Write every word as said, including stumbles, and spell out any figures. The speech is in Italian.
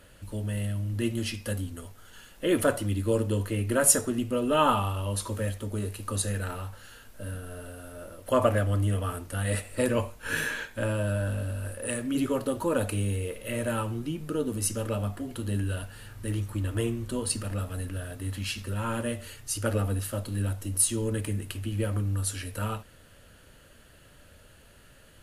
come un degno cittadino. E io infatti mi ricordo che grazie a quel libro là ho scoperto que- che cos'era, eh, qua parliamo anni novanta, eh, ero, eh, eh, mi ricordo ancora che era un libro dove si parlava appunto del, dell'inquinamento, si parlava del, del riciclare, si parlava del fatto dell'attenzione, che, che viviamo in una società